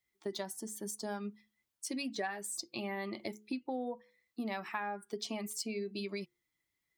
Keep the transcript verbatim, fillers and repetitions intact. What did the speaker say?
the justice system to be just. And if people, you know, have the chance to be re-